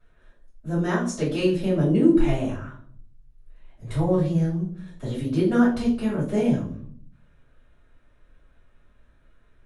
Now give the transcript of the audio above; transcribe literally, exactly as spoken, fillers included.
The master gave him a new pair and told him that if he did not take care of them,